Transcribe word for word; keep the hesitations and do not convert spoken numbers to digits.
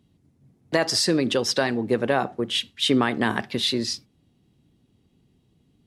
That's assuming Jill Stein will give it up, which she might not, because she's